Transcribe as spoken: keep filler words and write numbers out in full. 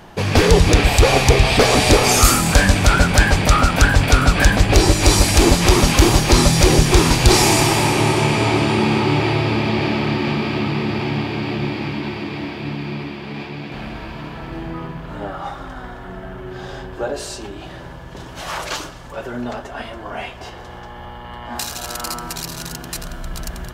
Let us see whether or not I am right.